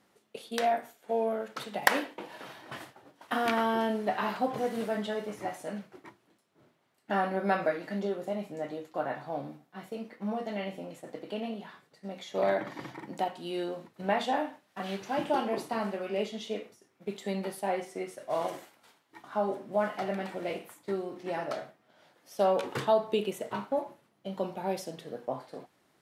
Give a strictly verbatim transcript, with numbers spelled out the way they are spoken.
here for today, and I hope that you've enjoyed this lesson. And remember, you can do it with anything that you've got at home. I think more than anything is at the beginning you have to make sure that you measure and you try to understand the relationships between the sizes of how one element relates to the other. So how big is the apple in comparison to the bottle?